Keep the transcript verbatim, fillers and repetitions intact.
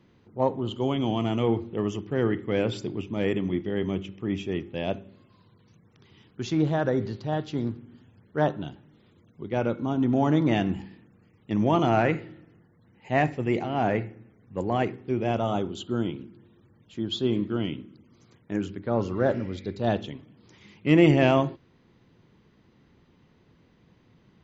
what was going on. I know there was a prayer request that was made, and we very much appreciate that. But she had a detaching retina. We got up Monday morning, and in one eye, half of the eye, the light through that eye was green. She was seeing green. And it was because the retina was detaching. Anyhow,